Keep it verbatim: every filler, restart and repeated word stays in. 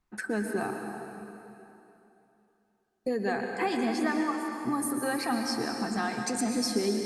特色。对的，他以前是在莫莫斯科上学，好像之前是学医。